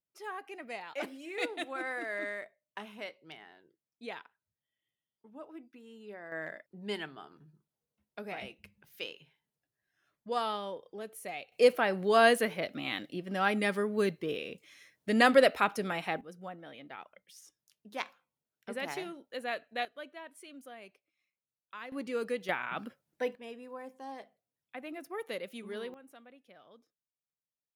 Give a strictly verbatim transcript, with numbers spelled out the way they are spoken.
talking about? If you were a hitman, yeah, what would be your minimum, okay, like fee? Well, let's say if I was a hitman, even though I never would be, the number that popped in my head was one million dollars. Yeah. Is okay. that too, is that, that, like, that seems like I would do a good job. Like, maybe worth it? I think it's worth it if you really mm. want somebody killed.